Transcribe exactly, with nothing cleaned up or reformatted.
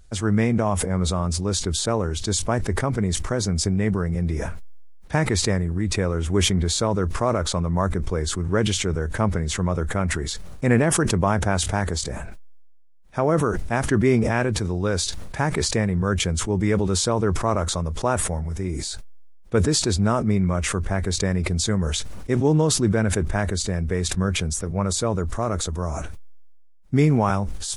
has remained off Amazon's list of sellers despite the company's presence in neighboring India. Pakistani retailers wishing to sell their products on the marketplace would register their companies from other countries, in an effort to bypass Pakistan. However, after being added to the list, Pakistani merchants will be able to sell their products on the platform with ease. But this does not mean much for Pakistani consumers. It will mostly benefit Pakistan-based merchants that want to sell their products abroad. Meanwhile,